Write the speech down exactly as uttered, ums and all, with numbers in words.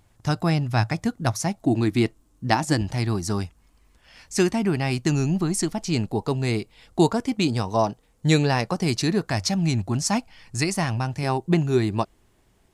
thói quen và cách thức đọc sách của người Việt đã dần thay đổi rồi. Sự thay đổi này tương ứng với sự phát triển của công nghệ, của các thiết bị nhỏ gọn, nhưng lại có thể chứa được cả trăm nghìn cuốn sách dễ dàng mang theo bên người mọi